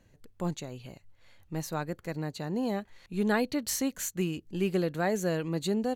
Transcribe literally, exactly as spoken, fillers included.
ਪਹੁੰਚਾਈ ਹੈ। मैं स्वागत करना चाहनी हाँ United six the legal adviser Majinder